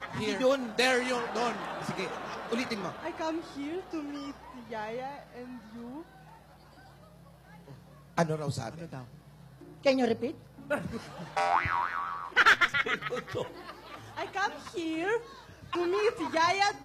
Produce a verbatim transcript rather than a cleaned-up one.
Here. Doon, there yun, doon. Sige, ulitin mo. I come here to meet Yaya and you. Ano raw sabi? Ano daw? Can you repeat? I come here to meet Yaya